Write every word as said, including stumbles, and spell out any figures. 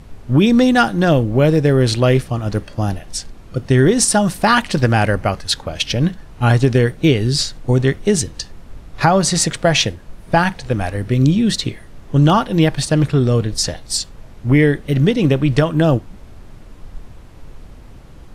We may not know whether there is life on other planets, but there is some fact of the matter about this question. Either there is or there isn't. How is this expression, fact of the matter, being used here? Well, not in the epistemically loaded sense. We're admitting that we don't know.